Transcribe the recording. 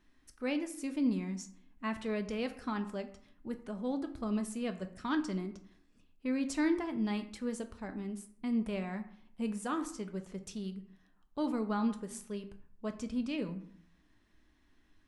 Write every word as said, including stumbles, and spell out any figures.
Its greatest souvenirs, after a day of conflict with the whole diplomacy of the continent, he returned at night to his apartments, and there, exhausted with fatigue, overwhelmed with sleep, what did he do?